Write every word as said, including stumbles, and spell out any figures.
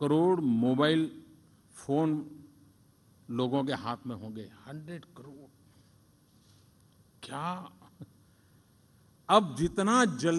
Crore mobile phone लोगों के हाथ में होंगे। हंड्रेड करोड़ क्या अब जितना जल्दी